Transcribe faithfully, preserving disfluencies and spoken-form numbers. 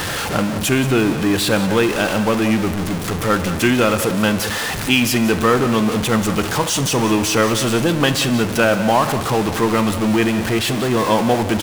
um, to the, the Assembly, uh, and whether you would be prepared to do that if it meant easing the burden on, in terms of the cuts in some of those services. I did mention that uh, Mark had called the programme has been waiting patiently on, on what we've been